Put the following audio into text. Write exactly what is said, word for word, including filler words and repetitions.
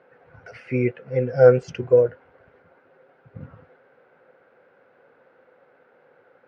The feat, in alms to God.